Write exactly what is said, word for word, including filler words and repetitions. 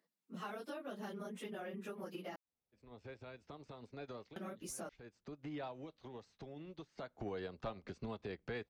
ভাৰতৰ প্ৰধানমন্ত্ৰী Narendra Modi No Sēsaidas Tamsāns nedaudz līdz šeit studijā otro stundu sekojam tam, kas notiek pēc